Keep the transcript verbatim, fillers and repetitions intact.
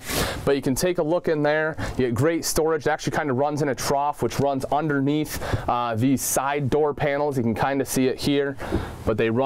But you can take a look in there. You get great storage. It actually kind of runs in a trough, which runs underneath uh, these side door panels. You can kind of see it here, but they run